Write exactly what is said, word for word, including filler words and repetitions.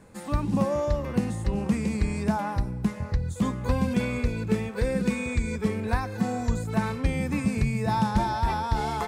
Su amor en su vida, su comida y bebida en la justa medida.